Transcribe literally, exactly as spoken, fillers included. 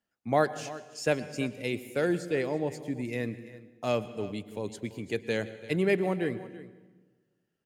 March seventeenth, a Thursday, almost to the end of the week, folks. We can get there. And you may be wondering,